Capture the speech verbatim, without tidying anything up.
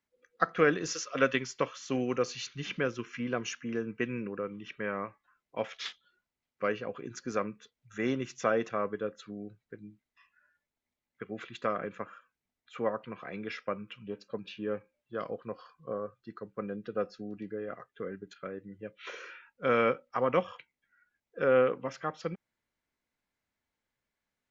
Aktuell ist es allerdings doch so, dass ich nicht mehr so viel am Spielen bin oder nicht mehr oft, weil ich auch insgesamt wenig Zeit habe dazu. Bin beruflich da einfach zu arg noch eingespannt und jetzt kommt hier ja auch noch äh, die Komponente dazu, die wir ja aktuell betreiben hier. Äh, aber doch, äh, was gab's denn